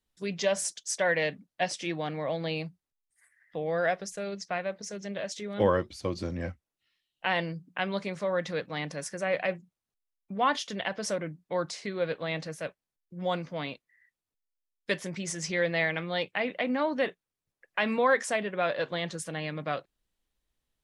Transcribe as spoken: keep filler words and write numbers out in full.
We just started S G one. We're only four episodes, five episodes into S G one. Four episodes in, yeah. And I'm looking forward to Atlantis because I I've watched an episode or two of Atlantis at one point, bits and pieces here and there, and I'm like, I, I know that I'm more excited about Atlantis than I am about